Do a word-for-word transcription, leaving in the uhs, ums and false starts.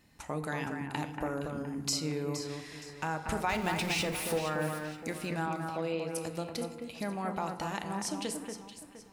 program, program at Burn to uh, provide mentorship for your female employees. I'd love to hear more about that, and also just